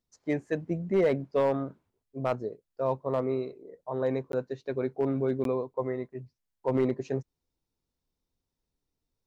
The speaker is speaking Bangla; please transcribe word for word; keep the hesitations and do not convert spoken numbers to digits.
স্কিলসের দিক দিয়ে একদম বাজে, তখন আমি অনলাইনে খোঁজার চেষ্টা করি কোন বইগুলো কমিউনিকেশন কমিউনিকেশন